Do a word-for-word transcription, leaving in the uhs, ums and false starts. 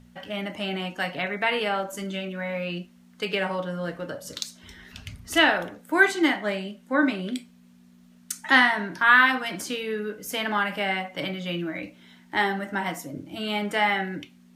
in a panic like everybody else in January to get a hold of the liquid lipsticks. So, fortunately for me, um, I went to Santa Monica at the end of January um, with my husband. And um,